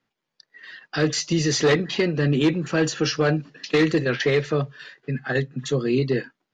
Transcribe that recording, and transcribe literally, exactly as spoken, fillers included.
Als dieses Lämpchen dann ebenfalls verschwand, stellte der Schäfer den Alten zur Rede.